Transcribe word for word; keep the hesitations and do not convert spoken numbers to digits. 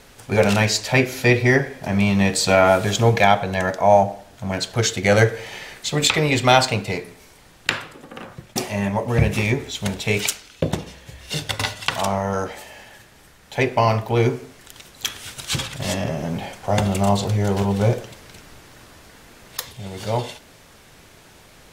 We got a nice tight fit here. I mean, it's uh, there's no gap in there at all when it's pushed together. So we're just going to use masking tape. And what we're going to do is we're going to take our Titebond glue and prime the nozzle here a little bit. There we go.